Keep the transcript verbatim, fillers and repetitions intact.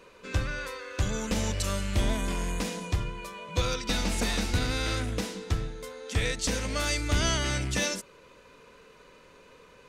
Unutaman, bilgan seni kechirmayman.